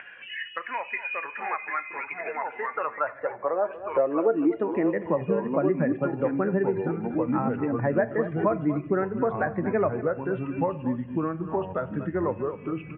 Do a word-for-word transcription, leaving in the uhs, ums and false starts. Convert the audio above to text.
प्रथम ऑफिस प्रथम अपमान को ऑफिस तरफ रास्ता करवा turnover list of candidate qualified for document verification भाइवा test for the requirement for statistical officer test for the requirement for statistical officer test